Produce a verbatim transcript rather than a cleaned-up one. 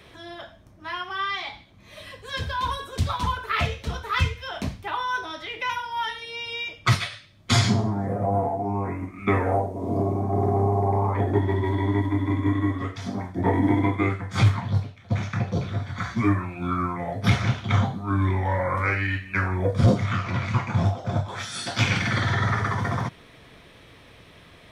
名前図工図工体育体育今日の時間終わり